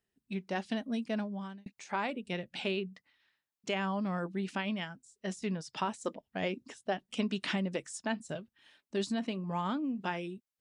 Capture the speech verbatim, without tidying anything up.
you're definitely going to want to try to get it paid down or refinance as soon as possible, right? Because that can be kind of expensive. There's nothing wrong by